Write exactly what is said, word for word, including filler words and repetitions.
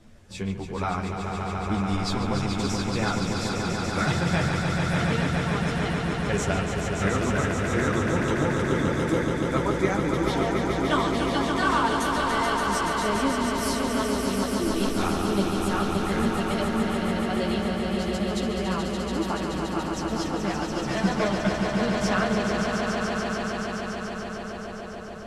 popolari, quindi sono quasi diciassette anni. Esatto, esatto. Molto, molto bello. Da quanti anni non so? No, in realtà la storia è così, cioè io sono un anno prima di lui, quindi iniziato veramente bene come ballerina, faccio teatro, non faccio teatro, faccio teatro, erano dodici anni,